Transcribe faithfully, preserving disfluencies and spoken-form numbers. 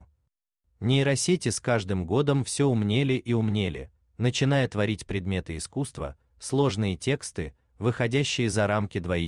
Нейросети с каждым годом все умнели и умнели, начиная творить предметы искусства, сложные тексты, выходящие за рамки двоичного